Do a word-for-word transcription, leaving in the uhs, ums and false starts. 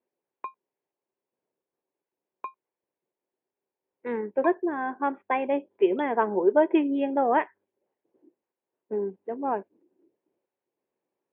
Ừm, tôi thích, ơ, homestay đi, kiểu mà gần gũi với thiên nhiên đồ á. Ừm, đúng rồi.